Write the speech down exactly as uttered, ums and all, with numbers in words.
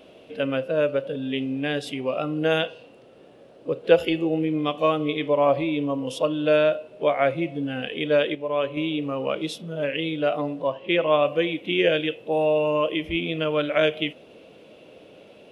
مثابة للناس وأمنا واتخذوا من مقام إبراهيم مصلى وعهدنا إلى إبراهيم وإسماعيل أن طهرا بيتي للطائفين والعاكفين